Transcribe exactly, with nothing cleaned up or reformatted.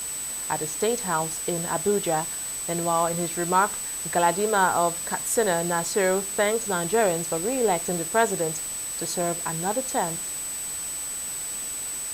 at the State House in Abuja. Meanwhile, in his remark, Galadima of Katsina, Nasiru thanked Nigerians for re-electing the president to serve another term.